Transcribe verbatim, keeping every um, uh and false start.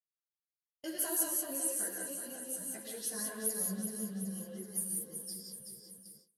It was also a space for exercise.